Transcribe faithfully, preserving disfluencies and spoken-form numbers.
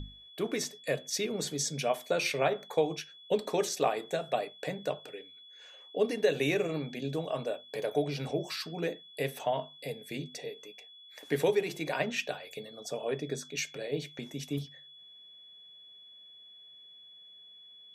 Du bist Erziehungswissenschaftler, Schreibcoach und Kursleiter bei Pentaprim und in der Lehrerinnenbildung an der Pädagogischen Hochschule F H N W tätig. Bevor wir richtig einsteigen in unser heutiges Gespräch, bitte ich dich,